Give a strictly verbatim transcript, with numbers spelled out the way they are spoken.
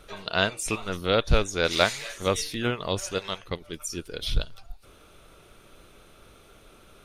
einzelne Wörter sehr lang, was vielen Ausländern kompliziert erscheint.